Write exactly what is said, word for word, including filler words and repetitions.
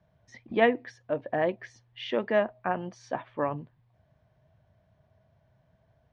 yolks of eggs, sugar and saffron.